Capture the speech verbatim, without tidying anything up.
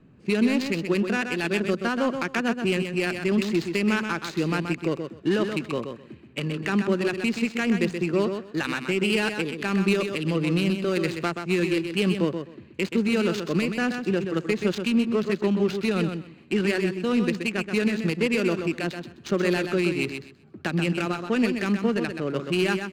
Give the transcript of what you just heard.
se encuentra el haber dotado a cada ciencia de un sistema axiomático, lógico. En el campo de la física investigó la materia, el cambio, el movimiento, el espacio y el tiempo. Estudió los cometas y los procesos químicos de combustión y realizó investigaciones meteorológicas sobre el arco iris. También trabajó en el campo de la zoología